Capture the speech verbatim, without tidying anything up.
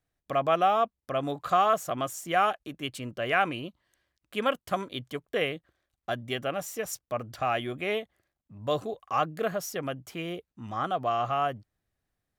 प्रबला प्रमुखा समस्या इति चिन्तयामि किमर्थम् इत्युक्ते अद्यतनस्य स्पर्धायुगे बहु आग्रहस्य मध्ये मानवाः